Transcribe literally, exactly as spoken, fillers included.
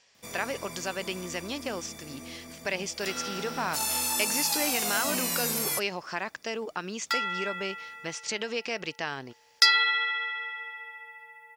Stravy od zavedení zemědělství v prehistorických dobách existuje jen málo důkazů o jeho charakteru a místech výroby ve středověké Británii.